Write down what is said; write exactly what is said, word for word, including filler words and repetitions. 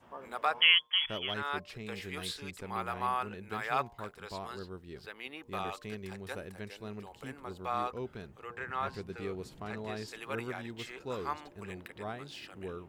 That life would change in nineteen seventy-nine when Adventureland Park bought Riverview. The understanding was that Adventureland would keep Riverview open. After the deal was finalized, Riverview was closed and the rides were